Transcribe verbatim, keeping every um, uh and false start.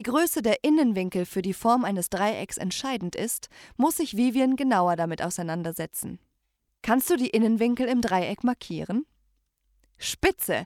Größe der Innenwinkel für die Form eines Dreiecks entscheidend ist, muss sich Vivian genauer damit auseinandersetzen. Kannst du die Innenwinkel im Dreieck markieren? Spitze!